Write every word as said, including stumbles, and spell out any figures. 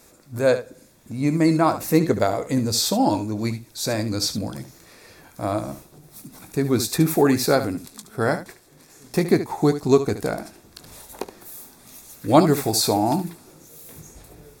that you may not think about in the song that we sang this morning. Uh, I think it was two forty-seven, correct? Take a quick look at that. Wonderful song.